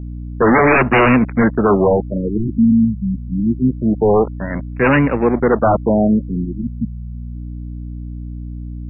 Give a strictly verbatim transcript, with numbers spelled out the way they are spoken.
So really are brilliant and committed to their work, and I love meeting these amazing people and sharing a little bit about them and